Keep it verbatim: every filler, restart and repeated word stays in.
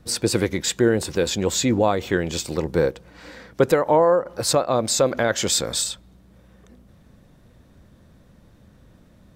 specific experience of this, and you'll see why here in just a little bit. But there are some, um, some exorcists